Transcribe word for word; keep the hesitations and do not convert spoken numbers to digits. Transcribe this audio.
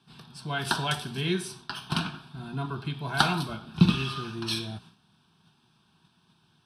That's why I selected these. Uh, a number of people had them, but these are the uh,